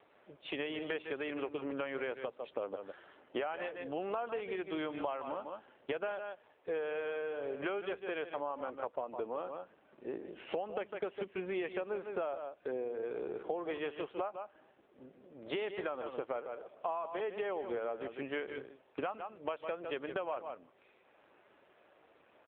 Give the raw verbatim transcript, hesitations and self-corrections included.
Çin'e yirmi beş ya da yirmi dokuz milyon euroya satmışlardı. Yani bunlarla ilgili duyum var mı? Ya da e, löv defteri tamamen kapandı mı? E, son dakika sürprizi yaşanırsa e, Jorge Jesus'la C planı bu sefer. A, B, C oluyor herhalde. Üçüncü plan başkanın cebinde var mı?